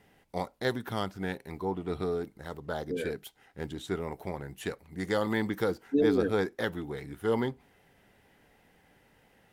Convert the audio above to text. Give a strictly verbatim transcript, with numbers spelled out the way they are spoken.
on every continent and go to the hood and have a bag of yeah. chips and just sit on a corner and chill. You get what I mean? Because yeah, there's yeah. a hood everywhere. You feel me?